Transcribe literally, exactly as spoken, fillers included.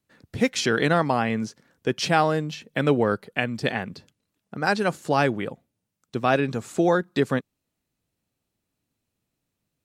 Picture in our minds the challenge and the work end to end. Imagine a flywheel divided into four different